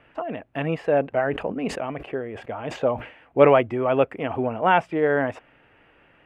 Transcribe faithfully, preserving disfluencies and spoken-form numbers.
sign it. And he said, Barry told me, he said, I'm a curious guy, so what do I do? I look, you know, who won it last year? And I said,